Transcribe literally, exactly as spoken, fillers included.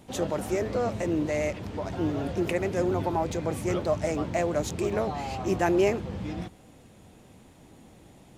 ocho por ciento en de, incremento de uno coma ocho por ciento en euros kilo y también